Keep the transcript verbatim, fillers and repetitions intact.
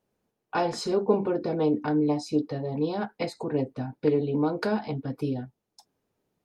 El seu comportament amb la ciutadania és correcte, però li manca empatia.